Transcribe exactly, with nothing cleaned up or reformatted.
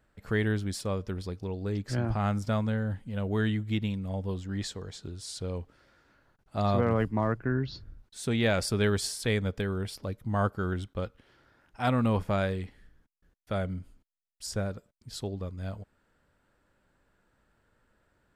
craters. We saw that there was like little lakes yeah. and ponds down there. You know, where are you getting all those resources? So, um, so they're like markers. So yeah, so they were saying that there were like markers, but I don't know if I, if I'm set sold on that one.